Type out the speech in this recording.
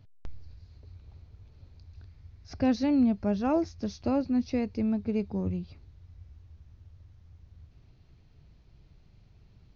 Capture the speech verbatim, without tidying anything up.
скажи мне пожалуйста что означает имя григорий